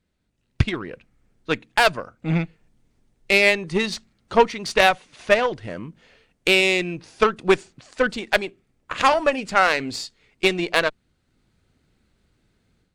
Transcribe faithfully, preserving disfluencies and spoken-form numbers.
Period. Like, ever. Mm-hmm. And his coaching staff failed him in thir- with thirteen. I mean, how many times in the N F L